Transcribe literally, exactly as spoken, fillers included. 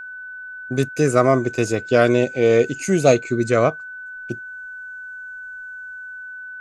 Bittiği zaman bitecek. Yani e, iki yüz I Q bir cevap.